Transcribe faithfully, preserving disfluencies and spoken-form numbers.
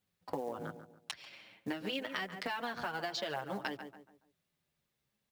קורונה. נבין עד כמה החרדה שלנו על